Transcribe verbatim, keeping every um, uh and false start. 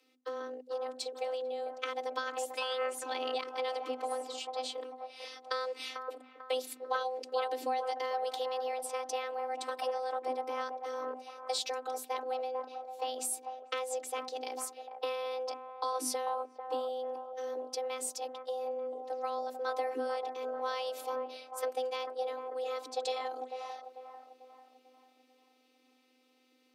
Um, you know, to really new out-of-the-box things, like, yeah, and other people want the traditional. Um, while, you know, before the, uh, we came in here and sat down, we were talking a little bit about um, the struggles that women face as executives, and also being um, domestic in the role of motherhood and wife, and something that, you know, we have to do.